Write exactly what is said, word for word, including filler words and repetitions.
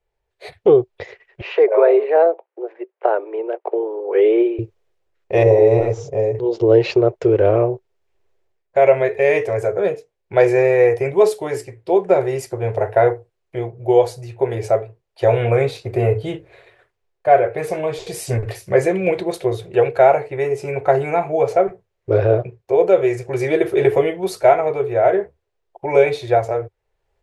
Hum, Chegou aí Então, já vitamina com whey, é, umas, é. uns lanches natural. Cara, mas, é, então, exatamente. Mas é, tem duas coisas que toda vez que eu venho pra cá eu, eu gosto de comer, sabe? Que é um lanche que tem aqui. Cara, pensa num lanche simples, mas é muito gostoso. E é um cara que vem assim no carrinho na rua, sabe? Aham. Toda vez. Inclusive, ele, ele foi me buscar na rodoviária com o lanche já, sabe?